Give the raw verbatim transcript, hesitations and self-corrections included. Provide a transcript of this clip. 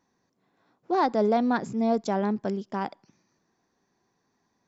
what are the landmarks near Jalan Pelikat